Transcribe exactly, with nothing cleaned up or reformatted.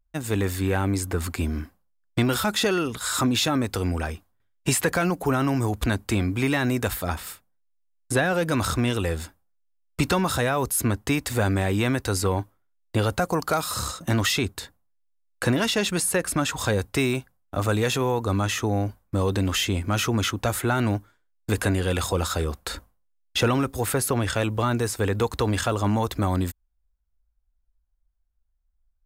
ולוויה מזדווגים. ממרחק של חמישה מטרים אולי. הסתכלנו כולנו מהופנתים, בלי להניד עפעף. זה היה רגע מחמיר לב. פתאום החיה העוצמתית והמאיימת הזו נראתה כל כך אנושית. כנראה שיש בסקס משהו חייתי, אבל יש בו גם משהו מאוד אנושי, משהו משותף לנו וכנראה לכל החיות. שלום לפרופסור מיכאל ברנדס ולדוקטור מיכל רמות מהאוניברסיטה.